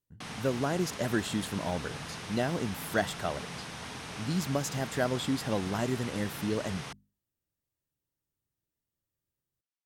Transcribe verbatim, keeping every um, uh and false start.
The lightest ever shoes from Allbirds, now in fresh colors. These must-have travel shoes have a lighter-than-air feel and